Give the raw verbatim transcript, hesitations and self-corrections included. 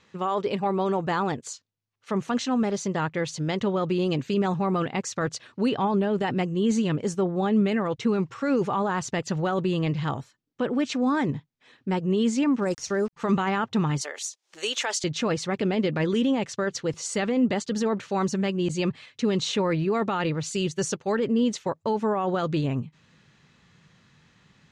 involved in hormonal balance. From functional medicine doctors to mental well-being and female hormone experts, we all know that magnesium is the one mineral to improve all aspects of well-being and health. But which one? Magnesium Breakthrough from Bioptimizers, the trusted choice recommended by leading experts with seven best-absorbed forms of magnesium to ensure your body receives the support it needs for overall well-being.